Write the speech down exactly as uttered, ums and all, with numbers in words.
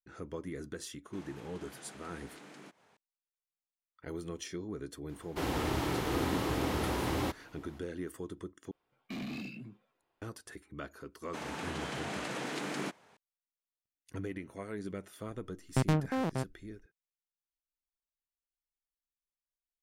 her body as best she could in order to survive. I was not sure whether to inform her and could barely afford to put forward without taking back her drug. I made inquiries about the father, but he seemed to have disappeared.